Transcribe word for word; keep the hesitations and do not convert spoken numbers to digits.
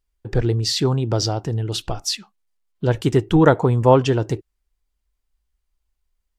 per le missioni basate nello spazio. L'architettura coinvolge la tecnologia